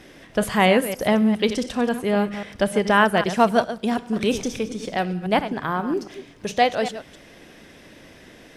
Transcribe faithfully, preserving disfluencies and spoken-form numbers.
Das heißt, ähm, richtig toll, dass ihr, dass ihr da seid. Ich hoffe, ihr habt einen richtig, richtig ähm, netten Abend. Bestellt euch